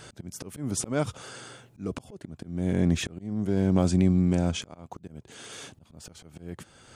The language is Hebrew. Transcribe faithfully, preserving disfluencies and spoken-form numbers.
אתם מצטרפים ושמח לא פחות אם אתם נשארים ומאזינים מהשעה הקודמת. אנחנו נעשה עכשיו